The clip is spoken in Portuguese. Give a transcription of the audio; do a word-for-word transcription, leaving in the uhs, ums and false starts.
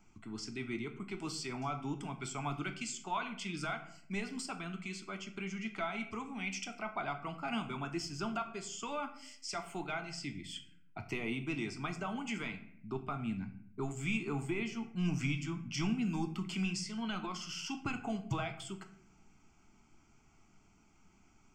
o que você deveria, porque você é um adulto, uma pessoa madura que escolhe utilizar, mesmo sabendo que isso vai te prejudicar e provavelmente te atrapalhar para um caramba. É uma decisão da pessoa se afogar nesse vício. Até aí, beleza. Mas da onde vem? Dopamina. Eu, vi, eu vejo um vídeo de um minuto que me ensina um negócio super complexo